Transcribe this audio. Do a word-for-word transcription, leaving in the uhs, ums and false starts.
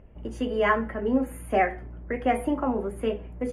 e te guiar no caminho certo. Porque assim como você, eu